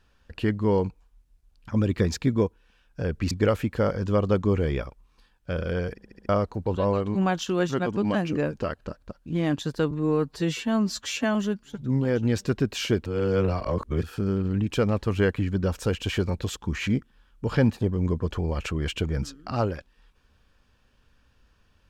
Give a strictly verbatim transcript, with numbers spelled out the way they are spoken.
takiego amerykańskiego grafika Edwarda Goreya. Ja kupowałem... Tłumaczyłeś na potęgę. Tak, tak, tak. Nie wiem, czy to było tysiąc książek? Nie, niestety trzy. Liczę na to, że jakiś wydawca jeszcze się na to skusi, bo chętnie bym go potłumaczył jeszcze więcej. Ale